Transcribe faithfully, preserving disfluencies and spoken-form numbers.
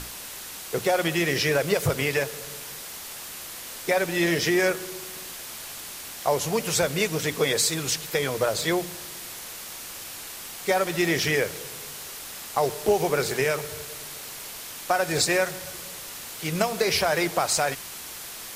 Eu quero me dirigir à minha família, quero me dirigir aos muitos amigos e conhecidos que tenho no Brasil, quero me dirigir ao povo brasileiro para dizer que não deixarei passar